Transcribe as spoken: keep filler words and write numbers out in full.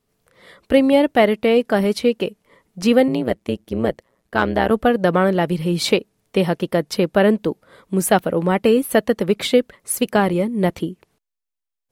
Premier પેરેટોએ કહે છે કે જીવનની વધતી કિંમત કામદારો પર દબાણ લાવી રહી છે. તે હકીકત છે, પરંતુ મુસાફરો માટે સતત વિક્ષેપ સ્વીકાર્ય નથી.